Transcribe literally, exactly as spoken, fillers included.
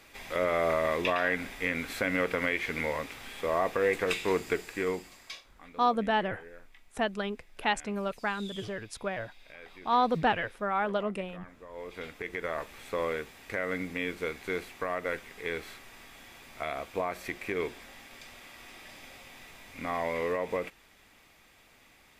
uh, line in semi-automation mode. So operator put the cube on the All the better, area. said Link, casting a look round the deserted square. All the better for our little game. Goes and pick it up. So it's telling me that this product is a plastic cube. Now a robot